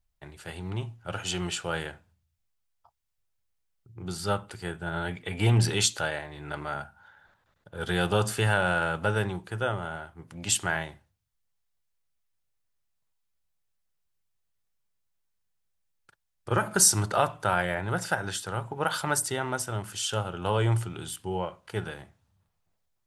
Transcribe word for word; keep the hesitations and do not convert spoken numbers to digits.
يعني فاهمني، اروح جيم شويه. بالظبط كده، انا جيمز قشطه يعني، انما الرياضات فيها بدني وكده ما بتجيش معايا. بروح بس متقطع يعني، بدفع الاشتراك وبروح خمس ايام مثلا في الشهر، اللي هو يوم في الاسبوع كده يعني.